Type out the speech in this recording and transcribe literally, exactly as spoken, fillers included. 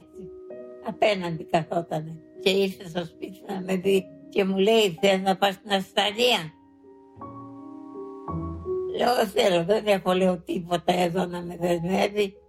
Απέναντι καθότανε και ήρθε στο σπίτι να με δει και μου λέει, θες να πας στην Αυστραλία? Λέω, θέλω, δεν έχω λέω τίποτα εδώ να με δεσμεύει.